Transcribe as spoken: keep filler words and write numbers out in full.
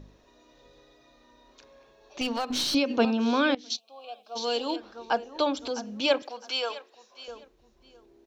Ты вообще понимаешь, что я говорю о том, что Сбер купил?